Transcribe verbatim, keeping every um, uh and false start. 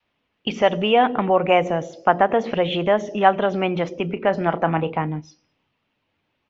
Hi servia hamburgueses, patates fregides i altres menges típiques nord-americanes.